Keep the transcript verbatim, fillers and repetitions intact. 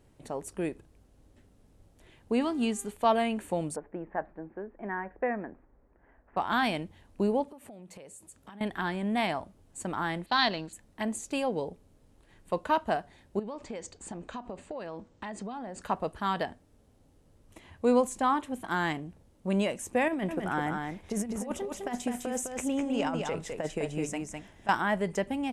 metals group. We will use the following forms of these substances in our experiments. For iron, we will perform tests on an iron nail, some iron filings and steel wool. For copper, we will test some copper foil as well as copper powder. We will start with iron. When you experiment with iron, it is important that you first clean the object that you are using by either dipping it